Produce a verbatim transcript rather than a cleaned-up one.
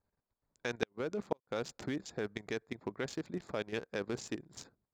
And the weather forecast tweets have been getting progressively funnier ever since.